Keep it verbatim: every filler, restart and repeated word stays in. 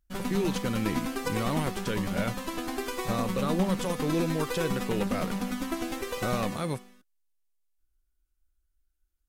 fuel it's going to need. You know, I don't have to tell you that. Uh, but I want to talk a little more technical about it. Um, I have a